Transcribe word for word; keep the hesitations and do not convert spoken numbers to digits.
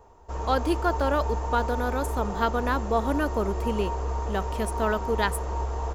ଅଧିକତର ଉତ୍ପାଦନର ସମ୍ଭାବନା ବହନ କରୁଥିଲେ, ଲକ୍ଷ୍ୟସ୍ଥଳକୁ ରାସ୍